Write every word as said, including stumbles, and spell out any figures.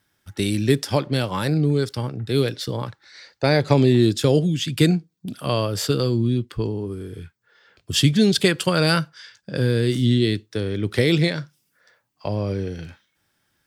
Og det er lidt holdt med at regne nu efterhånden. Det er jo altid rart. Der er jeg kommet til Aarhus igen, og sidder ude på øh, musikvidenskab, tror jeg det er, øh, i et øh, lokal her. Og øh,